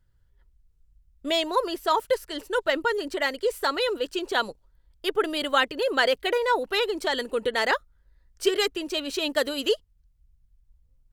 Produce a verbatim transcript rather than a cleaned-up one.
మేము మీ సాఫ్ట్ స్కిల్స్ను పెంపొందించడానికి సమయం వెచ్చించాము, ఇప్పుడు మీరు వాటిని మరెక్కడైనా ఉపయోగించాలనుకుంటున్నారా? చిర్రెత్తించే విషయం కదూ ఇది!